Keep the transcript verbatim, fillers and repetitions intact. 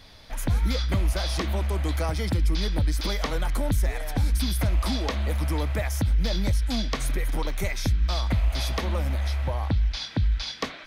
Jednou za život to dokážeš nečumět na displej, ale na koncert zůstaň cool, jako dole bez, neměř úspěch podle cash, uh, když si podlehneš, ba.